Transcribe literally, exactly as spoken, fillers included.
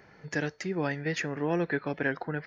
Interattivo ha invece un ruolo che copre alcune